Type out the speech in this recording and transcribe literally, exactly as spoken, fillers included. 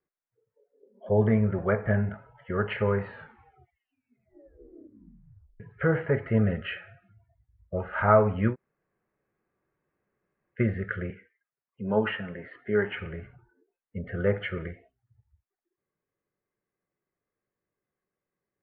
holding the weapon of your choice. A perfect image of how you physically, emotionally, spiritually, intellectually